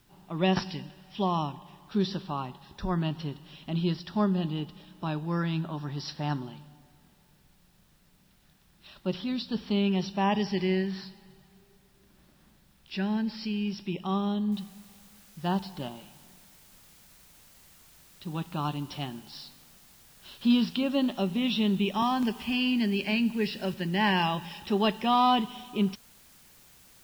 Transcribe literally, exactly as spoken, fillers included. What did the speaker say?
arrested, flogged, crucified, tormented, and he is tormented by worrying over his family. But here's the thing, as bad as it is, John sees beyond that day to what God intends. He is given a vision beyond the pain and the anguish of the now to what God intends.